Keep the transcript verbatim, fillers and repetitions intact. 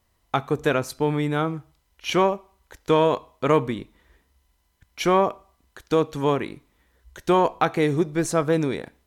ako teraz spomínam, čo kto robí, čo kto tvorí, kto akej hudbe sa venuje.